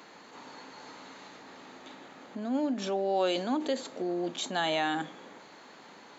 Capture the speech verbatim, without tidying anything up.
ну джой ну ты скучная